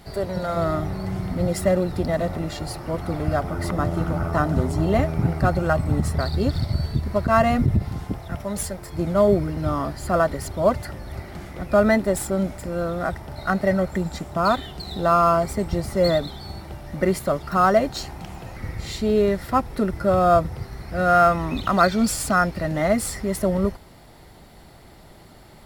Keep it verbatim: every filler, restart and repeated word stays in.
În Ministerul Tineretului și Sportului de aproximativ opt ani de zile, în cadrul administrativ, după care acum sunt din nou în sala de sport. Actualmente sunt antrenor principal la S G S Bristol College și faptul că um, am ajuns să antrenez este un lucru